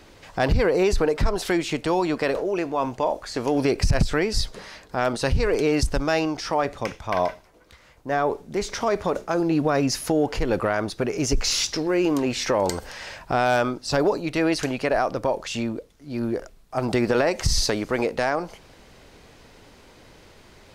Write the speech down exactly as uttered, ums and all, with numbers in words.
And here it is. When it comes through to your door, you'll get it all in one box of all the accessories. Um, so here it is, the main tripod part. Now, this tripod only weighs four kilograms, but it is extremely strong. Um, so what you do is when you get it out of the box, you, you undo the legs, so you bring it down.